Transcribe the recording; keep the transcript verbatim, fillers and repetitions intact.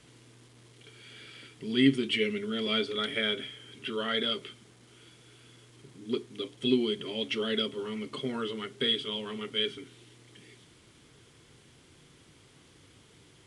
leave the gym and realize that I had dried up, the fluid all dried up around the corners of my face and all around my face. And